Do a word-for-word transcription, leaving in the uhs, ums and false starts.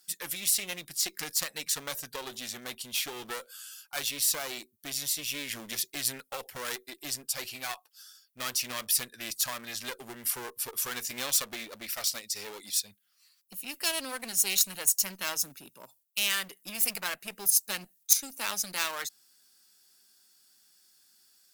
have you seen any particular techniques or methodologies in making sure that, as you say, business as usual just isn't operate, isn't taking up ninety-nine percent of the time, and there's little room for, for, for anything else? I'd be, I'd be fascinated to hear what you've seen. If you've got an organization that has ten thousand people, and you think about it, people spend two thousand hours